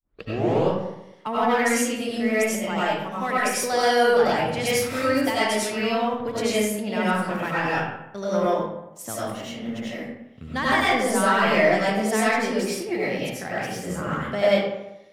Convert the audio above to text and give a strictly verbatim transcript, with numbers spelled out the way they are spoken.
I want to see the Eucharist and like my heart explode, like just prove that it's real, which is, you know, I'm going to find out a little selfish and immature. Mm-hmm. Not that desire, like desire to experience Christ is not, but